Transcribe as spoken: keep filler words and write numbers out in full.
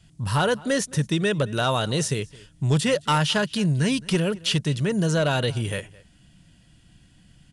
भारत में स्थिति में बदलाव आने से मुझे आशा की नई किरण क्षितिज में नजर आ रही है।